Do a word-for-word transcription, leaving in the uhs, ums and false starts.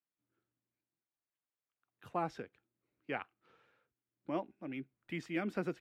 Classic. Yeah. Well, I mean, T C M says it's